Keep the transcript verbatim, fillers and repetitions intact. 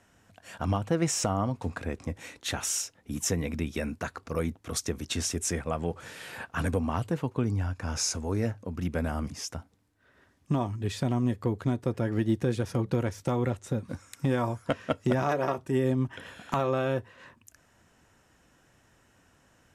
A máte vy sám konkrétně čas jít se někdy jen tak projít, prostě vyčistit si hlavu? A nebo máte v okolí nějaká svoje oblíbená místa? No, když se na mě kouknete, tak vidíte, že jsou to restaurace. Jo, já rád jim, ale